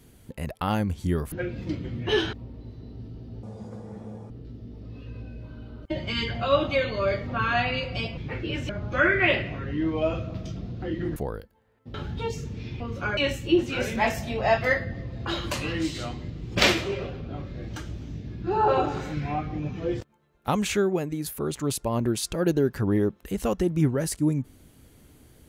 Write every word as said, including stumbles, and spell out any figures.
and I'm here for it. And oh dear Lord, my is burning. Are you uh? Are you for it? Just those are the easiest rescue ever. There you go. Okay. I'm sure when these first responders started their career, they thought they'd be rescuing